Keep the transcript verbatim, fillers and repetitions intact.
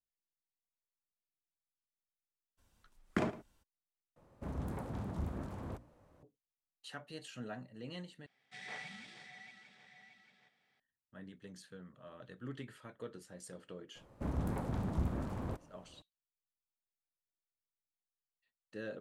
Ich habe jetzt schon lang, länger nicht mehr. Mein Lieblingsfilm, äh, Der blutige Pfad Gottes heißt er auf Deutsch. Ist auch. Der